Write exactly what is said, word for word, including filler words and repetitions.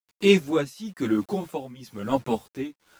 Et voici que le conformisme l'emportait